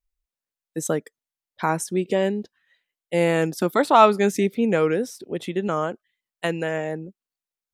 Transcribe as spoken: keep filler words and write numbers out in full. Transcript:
this like past weekend. And so first of all, I was going to see if he noticed, which he did not. And then